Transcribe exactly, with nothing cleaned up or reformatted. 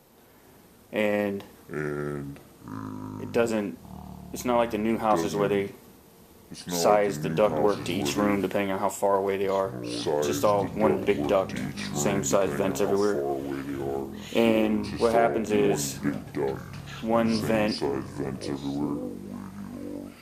And, and it doesn't, it's not like the new houses where they size like the, the ductwork to each room depending on how far away they are. It's just all one big duct, same size vents everywhere. And what happens is one vent